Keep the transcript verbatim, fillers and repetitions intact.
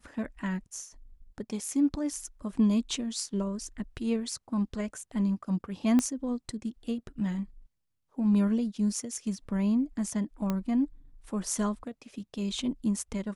of her acts, but the simplest of nature's laws appears complex and incomprehensible to the ape-man, who merely uses his brain as an organ for self-gratification instead of